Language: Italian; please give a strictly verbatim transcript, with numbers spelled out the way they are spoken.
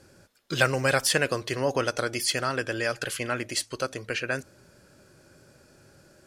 La numerazione continuò quella tradizionale delle altre finali disputate in precedenza.